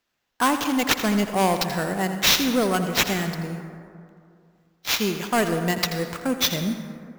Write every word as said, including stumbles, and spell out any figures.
I can explain it all to her, and she will understand me." She hardly meant to reproach him,